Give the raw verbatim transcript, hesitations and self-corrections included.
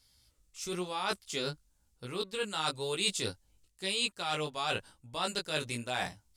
शुरुआत च रुद्र नागोरी च केईं कारोबार बंद करी दिंदा ऐ।